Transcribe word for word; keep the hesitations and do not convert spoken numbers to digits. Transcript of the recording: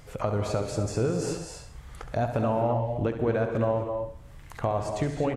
other substances. Ethanol, liquid ethanol, costs two point